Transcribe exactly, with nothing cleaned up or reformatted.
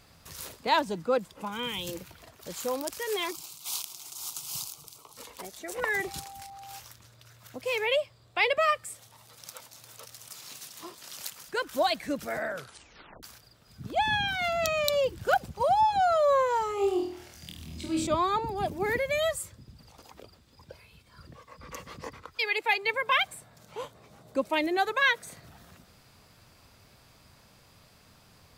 That was a good find. Let's show them what's in there. That's your word. Okay, ready? Find a box. Good boy, Cooper. Yay! Good boy! Should we show them what word it is? There you go. You ready to find a different box? Go find another box.